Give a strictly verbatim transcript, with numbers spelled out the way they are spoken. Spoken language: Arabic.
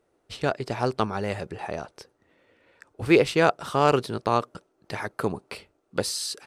أشياء يتحلطم عليها بالحياة، وفي أشياء خارج نطاق تحكمك، بس